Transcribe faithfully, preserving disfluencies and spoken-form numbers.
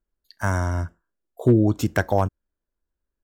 อ่าครูจิตรกร